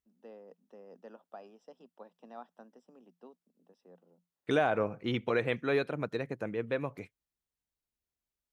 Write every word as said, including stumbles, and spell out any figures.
de, de, de los países y pues tiene bastante similitud. Es decir, Claro, y por ejemplo hay otras materias que también vemos que